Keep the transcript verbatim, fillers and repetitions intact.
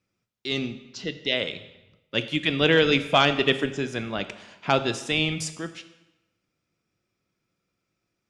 in today. Like, you can literally find the differences in like how the same scripture